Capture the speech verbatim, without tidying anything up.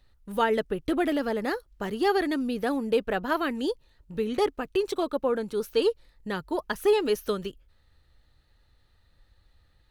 వాళ్ళ పెట్టుబడుల వలన పర్యావరణం మీద ఉండే ప్రభావాన్ని బిల్డర్ పట్టించుకోకపోవడం చూస్తే నాకు అసహ్యం వేస్తోంది.